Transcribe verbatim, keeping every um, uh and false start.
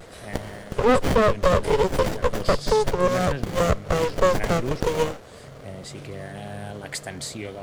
eh, sí que l'extensió de